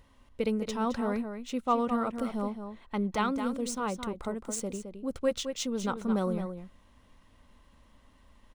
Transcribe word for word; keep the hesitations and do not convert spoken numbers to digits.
Bidding the child hurry, she followed her up the hill and down the other side to a part of the city with which she was not familiar.